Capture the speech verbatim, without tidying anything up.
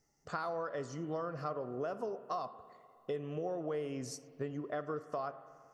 power as you learn how to level up in more ways than you ever thought